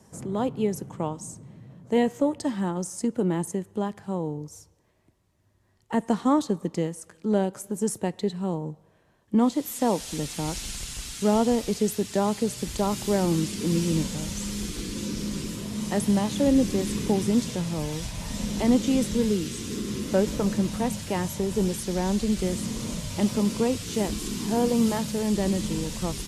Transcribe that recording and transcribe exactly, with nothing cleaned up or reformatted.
light years across, they are thought to house supermassive black holes. At the heart of the disk lurks the suspected hole, not itself lit up, rather it is the darkest of dark realms in the universe. As matter in the disk falls into the hole, energy is released, both from compressed gases in the surrounding disk and from great jets hurling matter and energy across